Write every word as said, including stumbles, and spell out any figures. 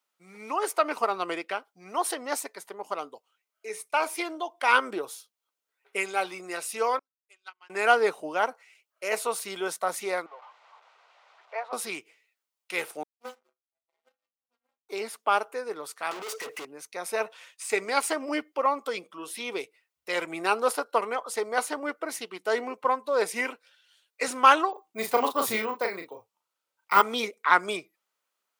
No está mejorando América, no se me hace que esté mejorando. Está haciendo cambios en la alineación, en la manera de jugar, eso sí lo está haciendo. Eso sí, que funciona. Es parte de los cambios que tienes que hacer. Se me hace muy pronto, inclusive, terminando este torneo, se me hace muy precipitado y muy pronto decir, es malo, necesitamos conseguir un técnico. A mí, a mí,